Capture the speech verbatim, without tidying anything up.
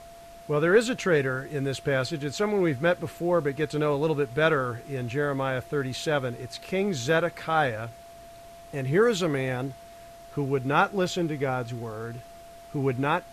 Well, there is a traitor in this passage. It's someone we've met before but get to know a little bit better in Jeremiah thirty-seven. It's King Zedekiah. And here is a man who would not listen to God's word, who would not